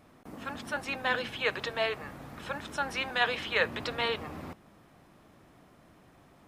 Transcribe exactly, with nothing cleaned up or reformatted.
fünfzehn sieben Mary vier, bitte melden. fünfzehn sieben Mary vier, bitte melden.